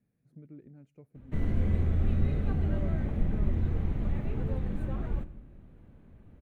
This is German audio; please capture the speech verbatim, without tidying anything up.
Inhaltsstoffe.